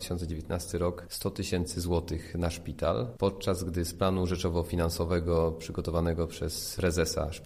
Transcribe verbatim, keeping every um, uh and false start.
dwa tysiące dziewiętnasty rok sto tysięcy złotych na szpital, podczas gdy z planu rzeczowo-finansowego przygotowanego przez prezesa